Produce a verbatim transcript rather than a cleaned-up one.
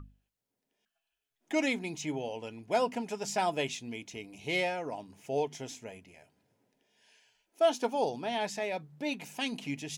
Good evening to you all and welcome to the Salvation Meeting here on Fortress Radio. First of all, may I say a big thank you to